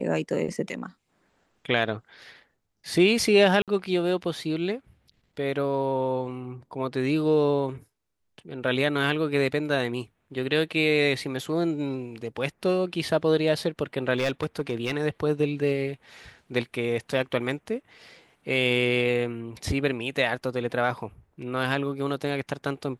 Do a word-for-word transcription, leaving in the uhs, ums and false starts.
y todo ese tema. Claro. Sí, sí, es algo que yo veo posible, pero mm, como te digo, en realidad no es algo que dependa de mí. Yo creo que si me suben de puesto, quizá podría ser, porque en realidad el puesto que viene después del de, del que estoy actualmente, eh, sí permite harto teletrabajo. No es algo que uno tenga que estar tanto en,